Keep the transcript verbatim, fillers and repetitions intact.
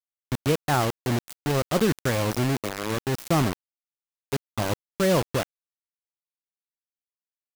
get out and explore other trails in the area this summer. It's called Trail Quest.